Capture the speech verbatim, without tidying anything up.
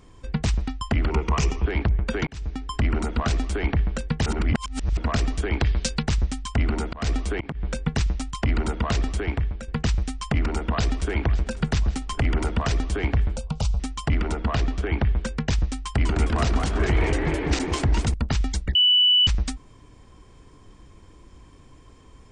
Even if I think, think, even if I think, and we, if I think, even if I think, even if I think, even if I think, even if I think, even if I think, even if I think.